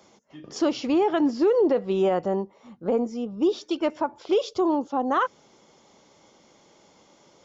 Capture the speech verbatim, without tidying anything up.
zur schweren Sünde werden, wenn sie wichtige Verpflichtungen vernachlässigen.